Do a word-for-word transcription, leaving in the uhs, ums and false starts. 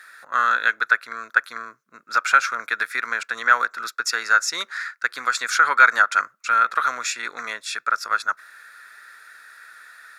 jakby takim, takim zaprzeszłym, kiedy firmy jeszcze nie miały tylu specjalizacji, takim właśnie wszechogarniaczem, że trochę musi umieć pracować na